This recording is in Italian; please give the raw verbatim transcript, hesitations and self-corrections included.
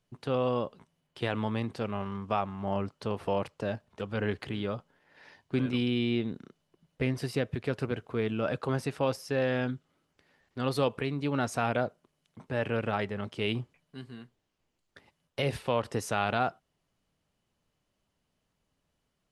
che al momento non va molto forte, ovvero il Crio. Vero? Quindi penso sia più che altro per quello. È come se fosse, non lo so, prendi una Sara per Raiden, ok? Mhm. È forte Sara,